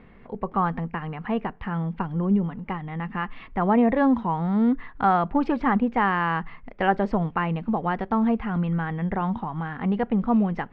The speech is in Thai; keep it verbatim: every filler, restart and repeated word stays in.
อุปกรณ์ต่างๆเนี่ยให้กับทางฝั่งนู้นอยู่เหมือนกันนะคะแต่ว่าในเรื่องของเอ่อผู้เชี่ยวชาญที่จะเราจะส่งไปเนี่ยเขาบอกว่าจะต้องให้ทางเมียนมานั้นร้องขอมาอันนี้ก็เป็นข้อมูลจาก